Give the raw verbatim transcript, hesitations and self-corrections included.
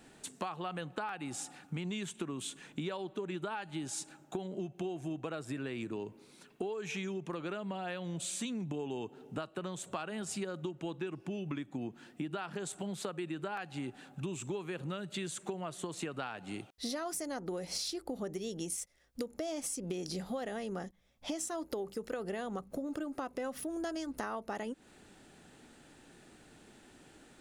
parlamentares, ministros e autoridades com o povo brasileiro. Hoje o programa é um símbolo da transparência do poder público e da responsabilidade dos governantes com a sociedade. Já o senador Chico Rodrigues, do P S B de Roraima, ressaltou que o programa cumpre um papel fundamental para